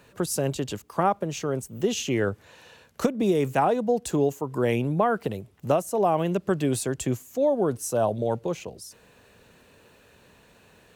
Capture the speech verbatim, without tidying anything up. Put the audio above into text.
Percentage of crop insurance this year could be a valuable tool for grain marketing, thus allowing the producer to forward sell more bushels.